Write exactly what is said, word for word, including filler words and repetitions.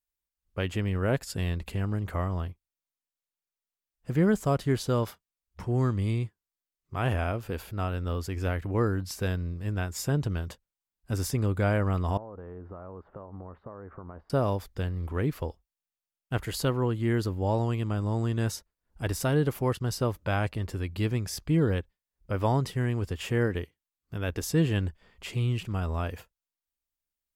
by Jimmy Rex and Cameron Carling. Have you ever thought to yourself, poor me? I have, if not in those exact words, then in that sentiment. As a single guy around the holidays, I always felt more sorry for myself than grateful. After several years of wallowing in my loneliness, I decided to force myself back into the giving spirit by volunteering with a charity, and that decision changed my life.